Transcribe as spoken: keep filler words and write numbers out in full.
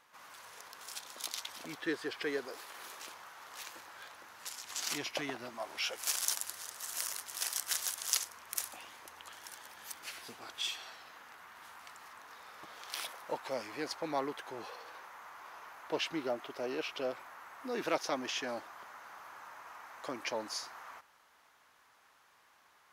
I tu jest jeszcze jeden. Jeszcze jeden maluszek. Zobaczcie. Ok, więc pomalutku pośmigam tutaj jeszcze. No i wracamy się kończąc